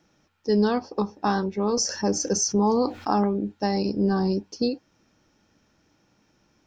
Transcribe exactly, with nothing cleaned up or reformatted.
The north of Andros has a small urbanity.